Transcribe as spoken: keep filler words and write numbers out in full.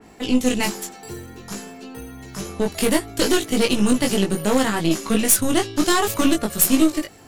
الإنترنت، وبكده تقدر تلاقي المنتج اللي بتدور عليه بكل سهولة وتعرف كل تفاصيله وتتأكد